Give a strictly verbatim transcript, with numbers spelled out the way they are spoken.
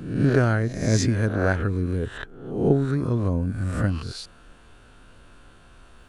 died as he had latterly lived, wholly alone and friendless.